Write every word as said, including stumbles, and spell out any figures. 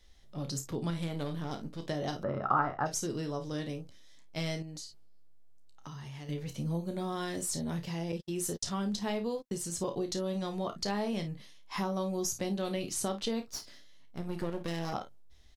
I'll just put my hand on heart and put that out there. I absolutely love learning. And I had everything organised and, okay, here's a timetable. This is what we're doing on what day and how long we'll spend on each subject. And we got about